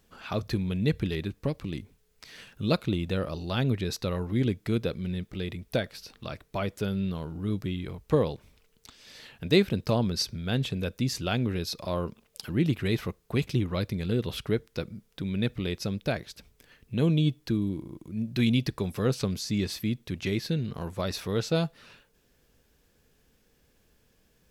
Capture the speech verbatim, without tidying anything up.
how to manipulate it properly. And luckily, there are languages that are really good at manipulating text, like Python or Ruby or Perl. And David and Thomas mentioned that these languages are really great for quickly writing a little script that, to manipulate some text. No need to, do you need to convert some C S V to JSON or vice versa?